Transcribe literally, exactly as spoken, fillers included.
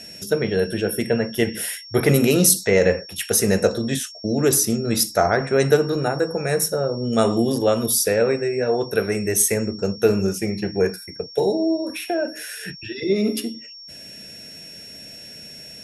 Justamente, né? Tu já fica naquele. Porque ninguém espera. Que, tipo assim, né? Tá tudo escuro, assim, no estádio, aí do do nada começa uma luz lá no céu, e daí a outra vem descendo, cantando, assim, tipo, aí tu fica, poxa, gente.